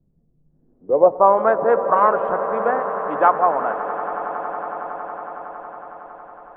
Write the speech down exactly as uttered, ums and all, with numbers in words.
व्यवस्थाओं में से प्राण शक्ति में इजाफा होना चाहिए।